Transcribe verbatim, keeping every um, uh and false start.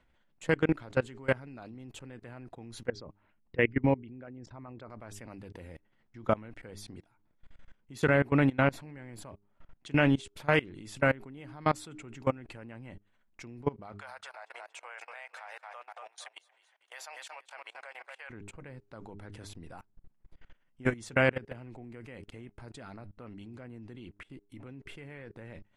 최근 가자지구의 한 난민촌에 대한 공습에서 대규모 민간인 사망자가 발생한 데 대해 유감을 표했습니다. 이스라엘군은 이날 성명에서 지난 이십사일 이스라엘군이 하마스 조직원을 겨냥해 중부 마그하즈 난민촌에 가했던 공습이 예상치 못한 민간인 피해를 초래했다고 밝혔습니다. 이어 이스라엘에 대한 공격에 개입하지 않았던 민간인들이 피, 입은 피해에 대해